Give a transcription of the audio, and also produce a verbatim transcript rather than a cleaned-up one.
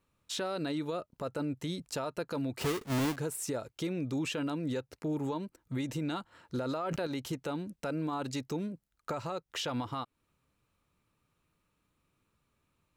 ಶ ನೈವ ಪತಂತಿ ಚಾತಕಮುಖೇ ಮೇಘಸ್ಯ ಕಿಂ ದೂಷಣಂ ಯತ್ಪೂರ್ವಂ ವಿಧಿನಾ ಲಲಾಟಲಿಖಿತಂ ತನ್ಮಾರ್ಜಿತುಂ ಕಃ ಕ್ಷಮಃ.